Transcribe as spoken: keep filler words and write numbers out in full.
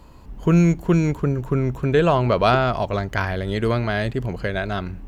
คุณคุณคุณคุณคุณได้ลองแบบว่าออกกำลังกายอะไรอย่างงี้ดูบ้างไหมที่ผมเคยแนะนำ